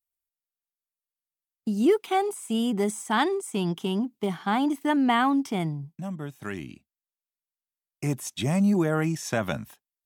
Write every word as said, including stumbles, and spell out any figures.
You can see the sun sinking behind the mountain. Number three. It's January seventh.